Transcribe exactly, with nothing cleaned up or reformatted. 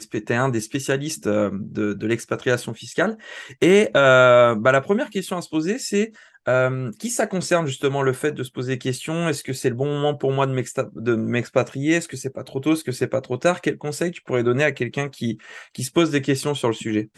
tu es un des spécialistes de, de l'expatriation fiscale. Et euh, bah, la première question à se poser, c'est euh, qui ça concerne justement le fait de se poser des questions? Est-ce que c'est le bon moment pour moi de m'expatrier? Est-ce que c'est pas trop tôt? Est-ce que c'est pas trop tard? Quel conseil tu pourrais donner à quelqu'un qui, qui se pose des questions sur le sujet?